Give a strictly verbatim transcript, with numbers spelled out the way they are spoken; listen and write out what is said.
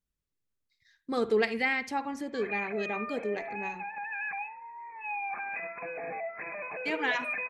Mở tủ lạnh ra, cho con sư tử vào rồi đóng cửa tủ lạnh vào. Tiếp nào.